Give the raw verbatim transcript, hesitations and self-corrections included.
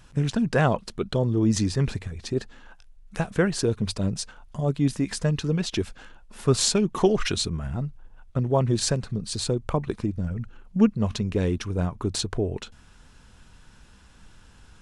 There is no doubt but Don Luisi is implicated. That very circumstance argues the extent of the mischief, for so cautious a man, and one whose sentiments are so publicly known, would not engage without good support.